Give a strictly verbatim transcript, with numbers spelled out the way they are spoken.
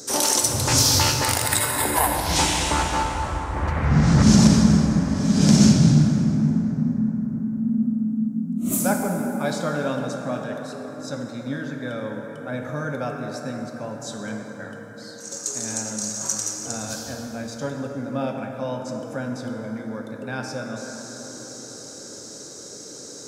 Back when I started on this project seventeen years ago, I had heard about these things called ceramic bearings. And, uh, and I started looking them up, and I called some friends who I knew worked at NASA. And